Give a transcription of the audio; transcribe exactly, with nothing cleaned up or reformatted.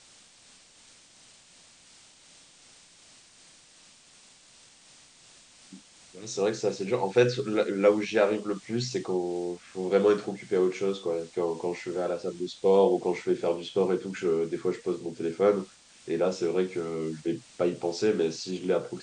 Ouais, c'est vrai que c'est assez dur. En fait, là, là où j'y arrive le plus, c'est qu'il faut vraiment être occupé à autre chose, quoi. Quand, quand je vais à la salle de sport ou quand je vais faire du sport et tout, que je- des fois je pose mon téléphone. Et là, c'est vrai que je vais pas y penser, mais si je l'ai à proximité,